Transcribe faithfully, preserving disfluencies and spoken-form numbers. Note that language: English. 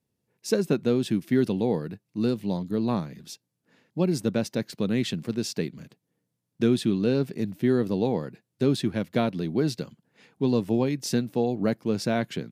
says that those who fear the Lord live longer lives. What is the best explanation for this statement? Those who live in fear of the Lord, those who have godly wisdom, will avoid sinful, reckless action